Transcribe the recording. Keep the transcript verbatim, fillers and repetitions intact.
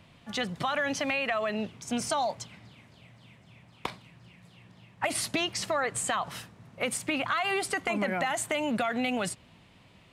Just butter and tomato and some salt. It speaks for itself. It speak. I used to think oh the God. best thing gardening was